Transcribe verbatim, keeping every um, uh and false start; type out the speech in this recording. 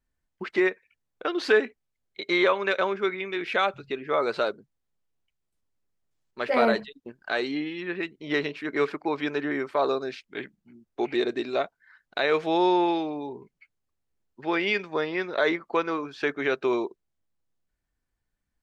Porque, eu não sei. E é um, é um joguinho meio chato que ele joga, sabe? Mais É. paradinho. Aí a gente- e a gente, eu fico ouvindo ele falando as, as bobeiras dele lá. Aí eu vou, vou indo, vou indo. Aí quando eu sei que eu já tô